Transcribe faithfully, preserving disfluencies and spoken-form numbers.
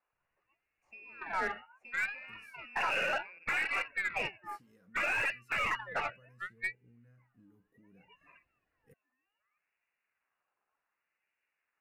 Sí, a mí me pareció una locura.